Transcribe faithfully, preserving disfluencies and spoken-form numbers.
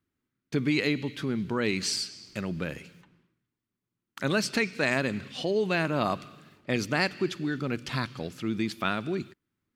to be able to embrace and obey. And let's take that and hold that up as that which we're going to tackle through these five weeks.